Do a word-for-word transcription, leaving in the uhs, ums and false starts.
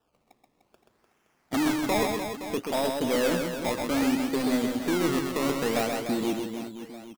On the start the call today, I'll turn to two historical activities.